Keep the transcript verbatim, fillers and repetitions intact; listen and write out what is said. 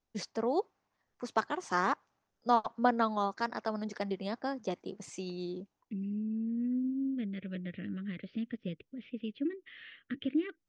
Justru Puspacarsa no, menongolkan atau menunjukkan dirinya ke Jati Besi. Hmm, bener-bener emang harusnya ke Jati Besi sih. Cuman akhirnya